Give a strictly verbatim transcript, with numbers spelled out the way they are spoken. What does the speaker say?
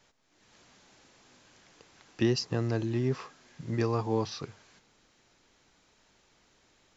песня налив белоросы